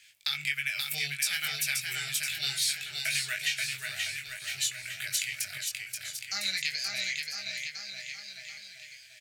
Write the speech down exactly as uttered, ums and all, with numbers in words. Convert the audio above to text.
I'm giving it a full ten out of ten words plus an erection in the crowd. Someone who gets kicked out. I'm gonna give it. I'm gonna give it. I'm gonna give it. I'm gonna give it.